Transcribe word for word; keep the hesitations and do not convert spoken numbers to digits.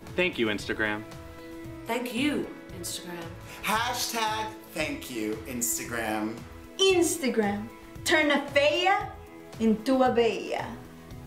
Thank you, Instagram. Thank you, Instagram. Hashtag thank you, Instagram. Instagram. Turn a fea into a bella.